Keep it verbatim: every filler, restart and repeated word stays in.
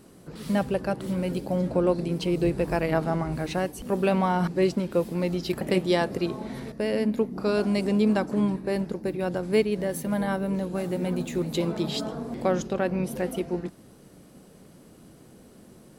Ne-a plecat un medic-oncolog din cei doi pe care îi aveam angajați. Problema veșnică cu medicii pediatrii, pentru că ne gândim de acum pentru perioada verii, de asemenea avem nevoie de medici urgentiști cu ajutorul administrației publice.